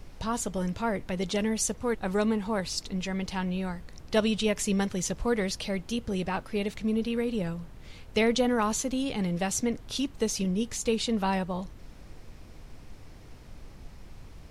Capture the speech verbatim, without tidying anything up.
Possible in part by the generous support of Roman Horst in Germantown, New York. W G X C monthly supporters care deeply about Creative Community Radio. Their generosity and investment keep this unique station viable.